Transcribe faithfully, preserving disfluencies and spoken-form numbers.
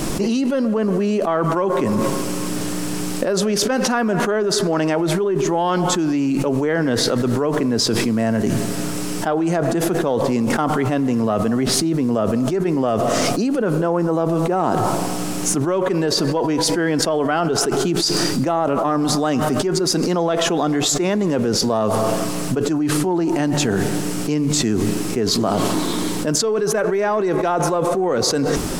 even when we are broken. As we spent time in prayer this morning, I was really drawn to the awareness of the brokenness of humanity. How we have difficulty in comprehending love and receiving love and giving love, even of knowing the love of God. It's the brokenness of what we experience all around us that keeps God at arm's length. It gives us an intellectual understanding of his love, but do we fully enter into his love? And so it is that reality of God's love for us. And